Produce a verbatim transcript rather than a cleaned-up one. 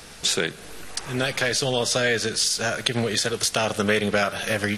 See. In that case, all I'll say is it's, uh, given what you said at the start of the meeting about every